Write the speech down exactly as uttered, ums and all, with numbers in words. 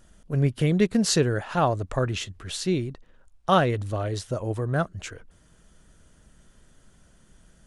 When we came to consider how the party should proceed, I advised the over-mountain trip.